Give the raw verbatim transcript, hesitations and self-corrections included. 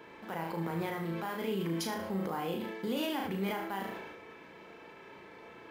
para acompañar a mi padre y luchar junto a él. Lee la primera parte.